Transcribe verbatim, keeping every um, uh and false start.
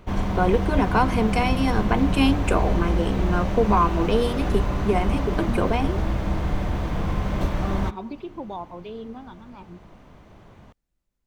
Rồi lúc trước là có thêm cái bánh tráng trộn mà dạng khô bò màu đen á chị, giờ em thấy cũng ít chỗ bán. Ờ, mà không biết cái khô bò màu đen đó là nó làm